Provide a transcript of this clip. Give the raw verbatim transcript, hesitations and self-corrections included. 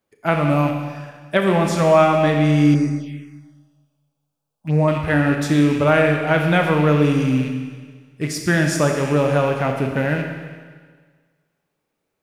I don't know. Every once in a while, maybe one parent or two, but I I've never really experienced like a real helicopter parent.